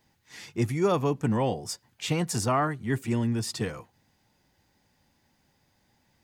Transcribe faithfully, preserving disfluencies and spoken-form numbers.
If you have open roles, chances are you're feeling this too.